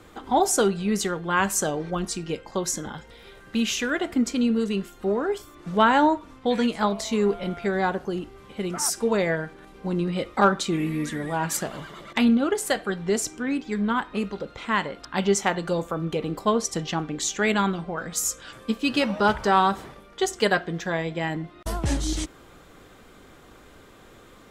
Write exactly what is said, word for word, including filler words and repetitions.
Also use your lasso once you get close enough. Be sure to continue moving forth while holding L two and periodically hitting square when you hit R two to use your lasso. I noticed that for this breed, you're not able to pat it. I just had to go from getting close to jumping straight on the horse. If you get bucked off, just get up and try again.